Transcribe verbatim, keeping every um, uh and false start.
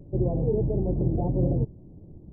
April மற்றும்